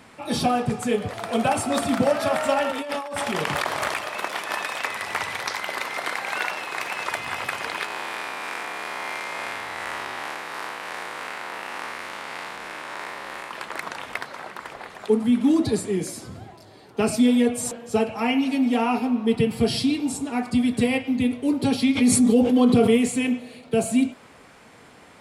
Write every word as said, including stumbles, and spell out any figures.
geschaltet sind. Und das muss die Botschaft sein, die ihr rausgeht. Und wie gut es ist, dass wir jetzt seit einigen Jahren mit den verschiedensten Aktivitäten, den unterschiedlichsten Gruppen unterwegs sind. Das sieht